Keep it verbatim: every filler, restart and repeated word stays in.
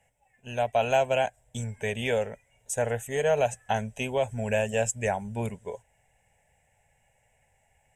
La palabra "interior" se refiere a las antiguas murallas de Hamburgo.